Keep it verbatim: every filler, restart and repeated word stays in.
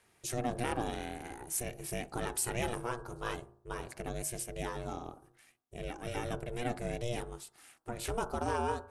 Y bueno, claro, eh, se, se colapsarían los bancos, mal, mal. Creo que ese sería algo, eh, lo, lo- lo primero que veríamos. Porque yo me acordaba